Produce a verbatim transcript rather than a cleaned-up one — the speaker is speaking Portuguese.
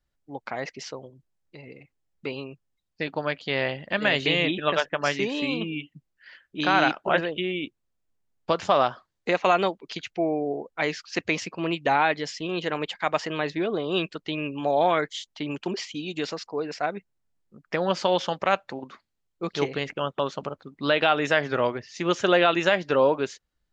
locais que são é, bem, Sei como é que é. É é, bem emergente, tem ricas. locais que é mais Sim, difícil. e, Cara, eu por acho exemplo, que. Pode falar. eu ia falar, não, que tipo, aí você pensa em comunidade, assim, geralmente acaba sendo mais violento, tem morte, tem muito homicídio, essas coisas, sabe? Tem uma solução pra tudo. O Eu quê? penso que é uma solução pra tudo. Legaliza as drogas. Se você legaliza as drogas,